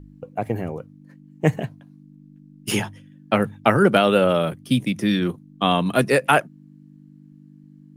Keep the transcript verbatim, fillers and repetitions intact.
I can handle it. Yeah, I, I heard about uh Keithy too. Um, I, I